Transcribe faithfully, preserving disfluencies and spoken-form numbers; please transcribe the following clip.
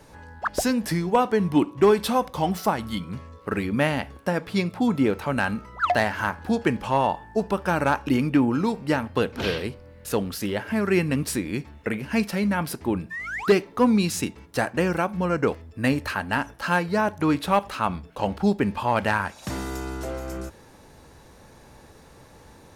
ซึ่งถือว่าเป็นบุตรโดยชอบของฝ่ายหญิงหรือแม่แต่เพียงผู้เดียวเท่านั้นแต่หากผู้เป็นพ่ออุปการะเลี้ยงดูลูกอย่างเปิดเผยส่งเสียให้เรียนหนังสือหรือให้ใช้นามสกุลเด็กก็มีสิทธิ์จะได้รับมรดกในฐานะทายาทโดยชอบธรรมของผู้เป็นพ่อได้